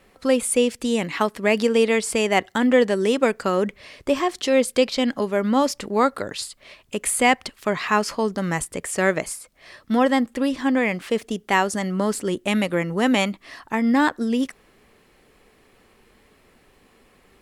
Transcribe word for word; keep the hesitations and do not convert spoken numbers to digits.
Workplace safety and health regulators say that under the labor code, they have jurisdiction over most workers, except for household domestic service. More than three hundred fifty thousand mostly immigrant women are not legal